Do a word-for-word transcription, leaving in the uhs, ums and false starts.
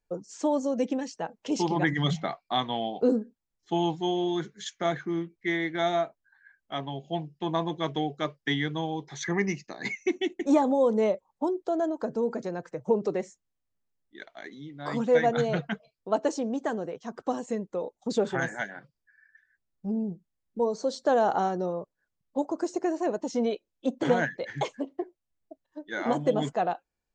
想像できました、景色が。想像できました。あの、うん、想像した風景が、あの、本当なのかどうかっていうのを確かめに行きたい。いや、もうね、本当なのかどうかじゃなくて、本当です。いや、いいな、これはね、私見たので ひゃくパーセント 保証します。はいはいはい。うん。もう、そしたら、あの、報告してください、私に行ったよって。はい、いや待ってますから。